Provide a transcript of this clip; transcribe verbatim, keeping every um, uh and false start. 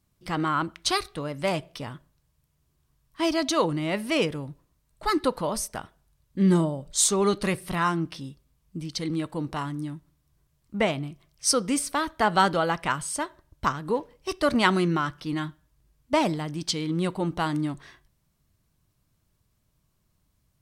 Ma certo è vecchia. Hai ragione, è vero. Quanto costa? No, solo tre franchi, dice il mio compagno. Bene, soddisfatta vado alla cassa, pago e torniamo in macchina. Bella, dice il mio compagno.